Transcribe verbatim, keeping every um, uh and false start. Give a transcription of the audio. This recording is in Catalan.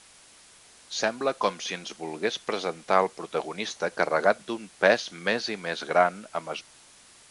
Sembla com si ens volgués presentar el protagonista carregat d'un pes més i més gran a mesura.